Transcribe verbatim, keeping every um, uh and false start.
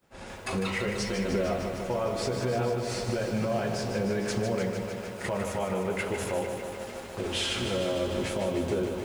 And the trek spent about five or six hours that night and the next morning trying to find an electrical fault, which uh, we finally did.